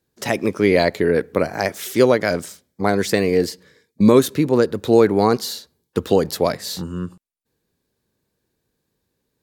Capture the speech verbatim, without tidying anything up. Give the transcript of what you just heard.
technically accurate, but I feel like I've, my understanding is most people that deployed once deployed twice. Mm-hmm.